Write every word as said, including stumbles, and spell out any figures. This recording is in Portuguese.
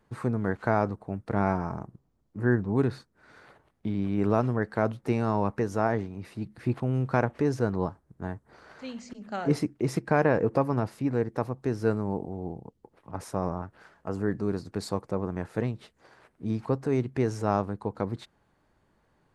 Eu fui no mercado comprar verduras e lá no mercado tem a, a pesagem e fi- fica um cara pesando lá, né? Sim, sim, claro. Esse, esse cara, eu tava na fila, ele tava pesando o, a sala, as verduras do pessoal que tava na minha frente. E enquanto ele pesava e colocava